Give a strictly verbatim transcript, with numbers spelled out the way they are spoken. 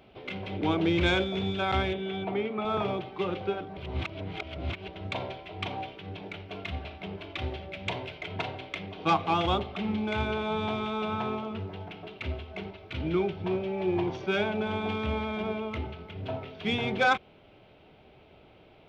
ومن العلم ما قتل فحرقنا نفوسنا في جحيم